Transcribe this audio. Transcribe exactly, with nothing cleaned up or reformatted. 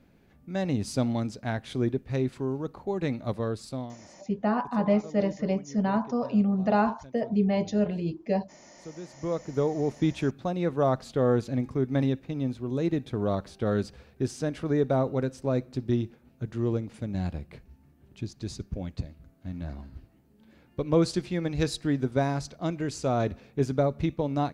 Many someone's actually to pay for a recording of our songs. Ad essere selezionato in un draft di Major League. So this book, though it will feature plenty of rock stars and include many opinions related to rock stars, is centrally about what it's like to be a drooling fanatic, which is disappointing, I know. But most of human history, the vast underside, is about people not